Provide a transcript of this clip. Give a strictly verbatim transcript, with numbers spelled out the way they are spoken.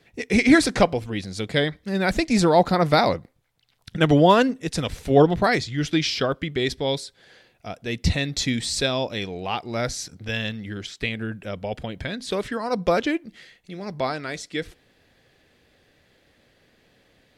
Here's a couple of reasons, okay? And I think these are all kind of valid. Number one, it's an affordable price. Usually Sharpie baseballs, uh, they tend to sell a lot less than your standard uh, ballpoint pen. So if you're on a budget and you want to buy a nice gift,